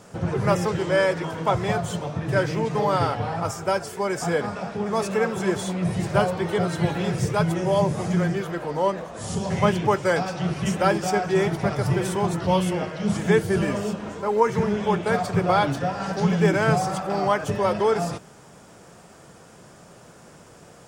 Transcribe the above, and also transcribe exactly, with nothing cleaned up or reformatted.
Iluminação de L E D, equipamentos que ajudam a, a cidades florescerem. E nós queremos isso. Cidades pequenas desenvolvidas, cidades polo com dinamismo econômico. O mais importante, cidade esse ambiente para que as pessoas possam viver felizes. Então hoje um importante debate com lideranças, com articuladores